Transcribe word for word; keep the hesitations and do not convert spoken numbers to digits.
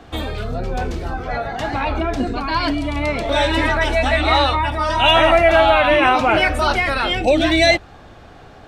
Photo नहीं आई।